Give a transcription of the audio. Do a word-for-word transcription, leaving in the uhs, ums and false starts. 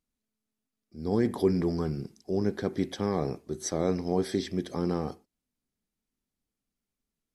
Neugründungen ohne Kapital bezahlen häufig mit einer